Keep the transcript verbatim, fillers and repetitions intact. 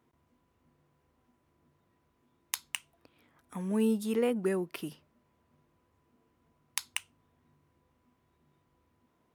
Àwọn igi lẹ́gbẹ̀ẹ́ òkè.